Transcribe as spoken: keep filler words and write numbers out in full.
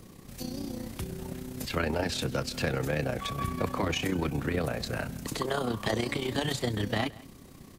It's very nice that that's tailor-made, actually. Of course, you wouldn't realize that. It's a novel, Paddy, because you got to send it back.